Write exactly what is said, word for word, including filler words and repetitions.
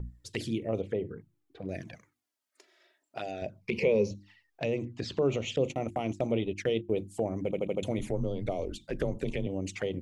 the Heat are the favorite to land him. Uh, because I think the Spurs are still trying to find somebody to trade with for him, but, but, but twenty-four million dollars. I don't think anyone's trading